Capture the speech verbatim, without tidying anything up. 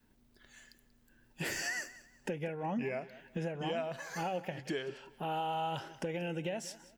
Did I get it wrong? Yeah. Is that wrong? Yeah. Ah, okay. You did. Uh, do I get another guess?